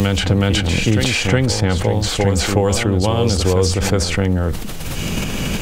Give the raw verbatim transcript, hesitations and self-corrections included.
mention to mention each string sample, strings four through one, as well as the fifth string, are